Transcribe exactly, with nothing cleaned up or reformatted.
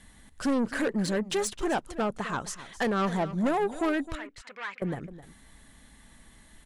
Green curtains are just put up throughout the house, and I'll have no horrid pipes to blacken them.